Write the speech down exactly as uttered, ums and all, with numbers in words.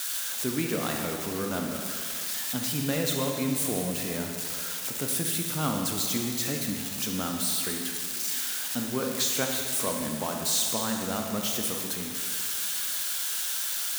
The reader, I hope, will remember, and he may as well be informed here, that the fifty pounds was duly taken to Mount Street, and were extracted from him by the spy without much difficulty.